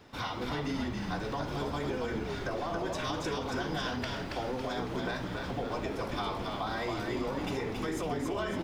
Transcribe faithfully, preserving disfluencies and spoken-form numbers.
ขาไม่ค่อยดีอาจจะต้องค่อยๆเดินแต่ว่าเมื่อเช้าเจอพนักงานของโรงแรมคุณนะเขาบอกว่าเดี๋ยวจะพาไปรถเข็นไปส่งด้วย